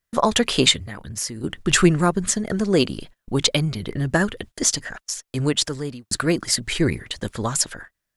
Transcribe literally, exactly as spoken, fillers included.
altercation now ensued between Robinson and the lady, which ended in a bout at fisticuffs, in which the lady was greatly superior to the philosopher.